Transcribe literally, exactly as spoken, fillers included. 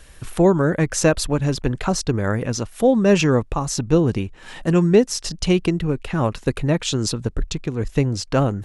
The former accepts what has been customary as a full measure of possibility and omits to take into account the connections of the particular things done.